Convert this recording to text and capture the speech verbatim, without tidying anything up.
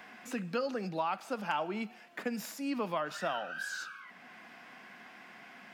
basic building blocks of how we conceive of ourselves.